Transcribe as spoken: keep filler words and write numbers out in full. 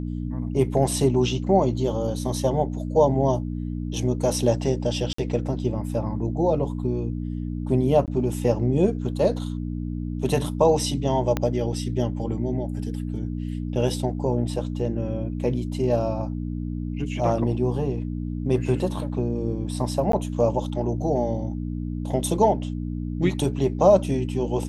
Voilà. Et penser logiquement et dire euh, sincèrement pourquoi moi je me casse la tête à chercher quelqu'un qui va me faire un logo alors que qu'une I A peut le faire mieux, peut-être. Peut-être pas aussi bien, on va pas dire aussi bien pour le moment. Peut-être que il reste encore une certaine euh, qualité à, Je suis à d'accord. améliorer. Mais Je suis peut-être d'accord. que sincèrement, tu peux avoir ton logo en trente secondes. Il Oui, te plaît pas, tu, tu refais